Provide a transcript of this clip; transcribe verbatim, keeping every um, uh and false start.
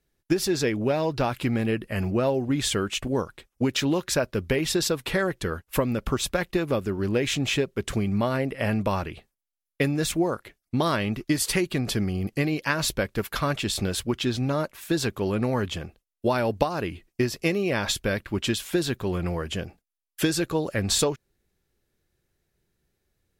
This is a well-documented and well-researched work, which looks at the basis of character from the perspective of the relationship between mind and body. In this work, mind is taken to mean any aspect of consciousness which is not physical in origin, while body is any aspect which is physical in origin. Physical and social